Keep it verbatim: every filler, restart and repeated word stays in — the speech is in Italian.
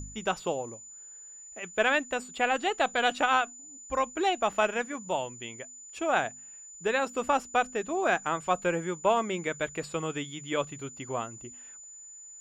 tutti da solo. È veramente... Cioè, la gente appena c'ha un problema fa il review bombing. Cioè, The Last of Us parte due hanno fatto il review bombing perché sono degli idioti tutti quanti.